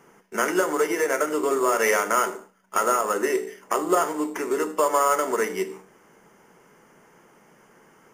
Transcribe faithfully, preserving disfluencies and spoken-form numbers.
நல்ல முறையிலே நடந்து கொள்வாரேயானால், அதாவது அல்லாஹ்வுக்கு விருப்பமான முறையில்